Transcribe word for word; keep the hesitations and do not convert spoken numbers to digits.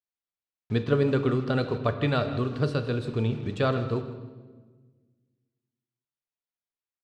మిత్రవిందకుడు తనకు పట్టిన దుర్దశ తెలుసుకుని విచారంతో